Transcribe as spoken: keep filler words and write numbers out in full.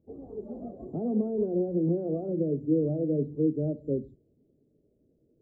I don't mind not having hair. A lot of guys do. A lot of guys freak out, start